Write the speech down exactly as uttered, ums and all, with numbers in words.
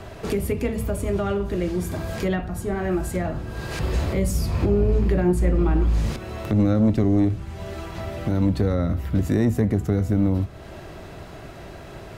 que sé que él está haciendo algo que le gusta, que le apasiona demasiado. Es un gran ser humano. Pues me da mucho orgullo, me da mucha felicidad y sé que estoy haciendo